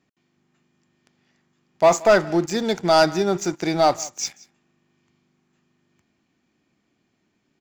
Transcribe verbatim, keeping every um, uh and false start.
Поставь будильник на одиннадцать тринадцать.